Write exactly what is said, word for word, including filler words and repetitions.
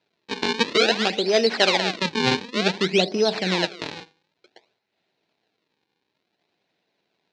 Obras materiales, organizativas y legislativas en el